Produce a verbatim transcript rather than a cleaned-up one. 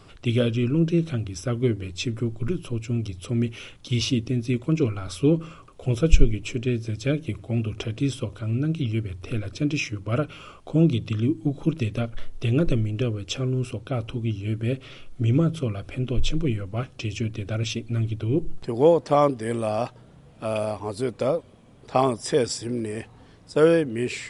디가리 롱데 칸기 사괴베 칩조구르 소중기 초미 기시 덴지 건조라수 공사초기 추대자자기 공도 차디소 강난기 유베 테라 찬디 슈바라 공기 딜리 우쿠르데다 댕가다 민다베 찬루소 까토기 유베 미마초라 펜도 첨부 유바 제주데다르시 난기도 저거 탄데라 아 하즈다 탄 체스임네 저의 미슈